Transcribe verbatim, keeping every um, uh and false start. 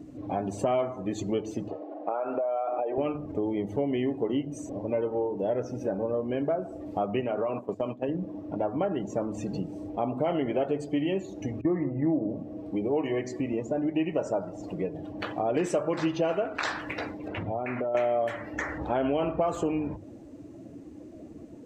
and serve this great city. And uh, I want to inform you, colleagues, honorable the R C C and honorable members, I've been around for some time and I've managed some cities. I'm coming with that experience to join you with all your experience, and we deliver service together. Uh, let's support each other. And uh, I'm one person